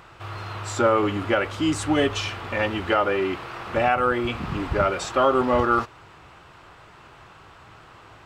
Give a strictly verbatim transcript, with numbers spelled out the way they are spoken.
So you've got a key switch, and you've got a battery, you've got a starter motor.